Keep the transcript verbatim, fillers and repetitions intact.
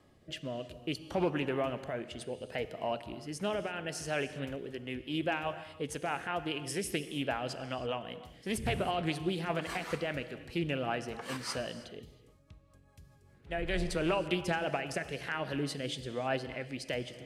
benchmark is probably the wrong approach, is what the paper argues. It's not about necessarily coming up with a new eval, it's about how the existing evals are not aligned. So this paper argues we have an epidemic of penalizing uncertainty. Now it goes into a lot of detail about exactly how hallucinations arise in every stage of the